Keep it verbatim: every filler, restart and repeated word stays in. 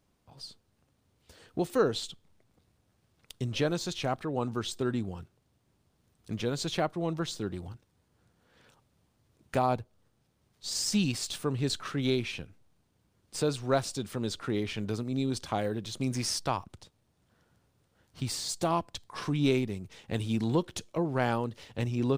Well, first, in Genesis chapter one, verse thirty-one, in Genesis chapter one, verse thirty-one, God ceased from his creation. It says rested from his creation. Doesn't mean he was tired. It just means he stopped. He stopped creating, and he looked around, and he looked